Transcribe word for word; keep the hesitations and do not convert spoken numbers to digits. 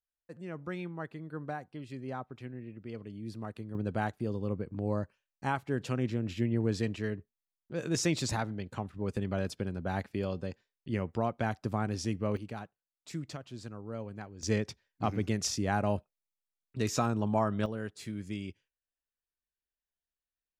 You know, bringing Mark Ingram back gives you the opportunity to be able to use Mark Ingram in the backfield a little bit more. After Tony Jones Junior was injured, the Saints just haven't been comfortable with anybody that's been in the backfield. They, you know, brought back Devine Ezigbo. He got two touches in a row, and that was it mm-hmm. up against Seattle. They signed Lamar Miller to the